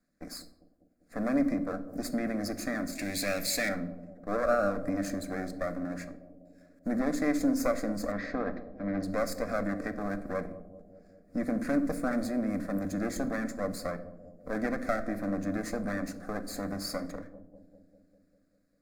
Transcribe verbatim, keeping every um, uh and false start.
Thanks. For many people, this meeting is a chance to resolve some or all of the issues raised by the motion. Negotiation sessions are short, and it is best to have your paperwork ready. You can print the forms you need from the Judicial Branch website or get a copy from the Judicial Branch Court Service Center.